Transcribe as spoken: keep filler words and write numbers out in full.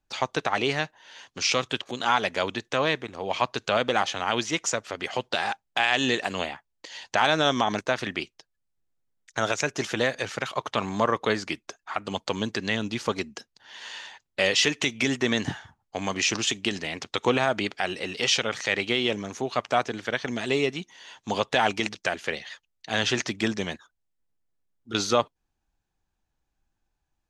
اتحطت عليها مش شرط تكون اعلى جودة توابل. هو حط التوابل عشان عاوز يكسب، فبيحط أ- اقل الانواع. تعال انا لما عملتها في البيت، انا غسلت الفلا- الفراخ اكتر من مره كويس جدا لحد ما اطمنت ان هي نظيفه جدا. آه، شلت الجلد منها. هما بيشيلوش الجلد، يعني انت بتاكلها بيبقى ال- القشره الخارجيه المنفوخه بتاعه الفراخ المقليه دي مغطيه على الجلد بتاع الفراخ. انا شلت الجلد منها. بالظبط.